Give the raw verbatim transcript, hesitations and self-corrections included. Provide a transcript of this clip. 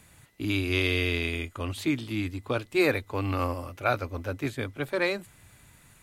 i consigli di quartiere con, tra l'altro, con tantissime preferenze.